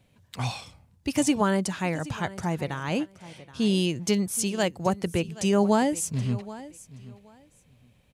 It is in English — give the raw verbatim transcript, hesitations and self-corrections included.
Oh. Because he wanted to hire a pi- private eye. He didn't see like what the big deal was. Mm-hmm.